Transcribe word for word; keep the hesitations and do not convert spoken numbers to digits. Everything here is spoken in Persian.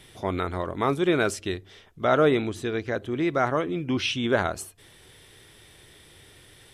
خواندن ها را. منظور این است که برای موسیقی کتولی به هر حال این دو شیوه هست.